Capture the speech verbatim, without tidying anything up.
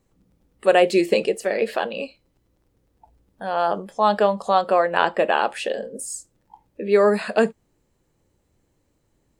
but I do think it's very funny. Um, Plonko and Klonko are not good options. If you're a